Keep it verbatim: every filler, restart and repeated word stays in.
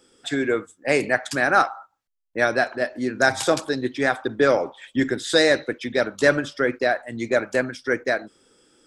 attitude of, hey, next man up. Yeah, that, that, you know, that's something that you have to build. You can say it, but you got to demonstrate that, and you got to demonstrate that in